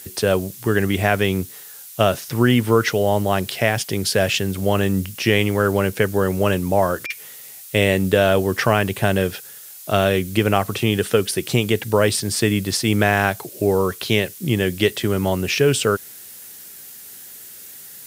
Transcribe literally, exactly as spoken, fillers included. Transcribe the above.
It, uh, we're going to be having uh, three virtual online casting sessions, one in January, one in February, and one in March. And uh, we're trying to kind of uh, give an opportunity to folks that can't get to Bryson City to see Mac or can't, you know, get to him on the show circuit.